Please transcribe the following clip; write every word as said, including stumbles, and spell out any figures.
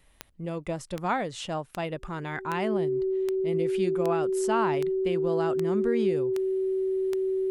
No guest of ours shall fight upon our island, and if you go outside, they will outnumber you.